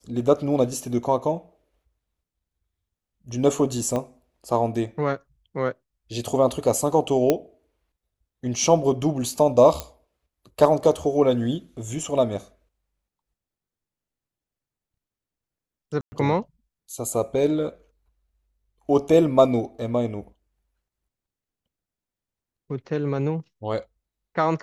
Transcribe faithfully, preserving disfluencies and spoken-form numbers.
Les dates, nous, on a dit c'était de quand à quand? Du neuf au dix, hein. Ça rendait. Ouais, ouais. J'ai trouvé un truc à cinquante euros. Une chambre double standard. quarante-quatre euros la nuit. Vue sur la mer. Ça s'appelle Donc, comment? ça s'appelle Hôtel Mano. M A N O. Hôtel Manon. Ouais.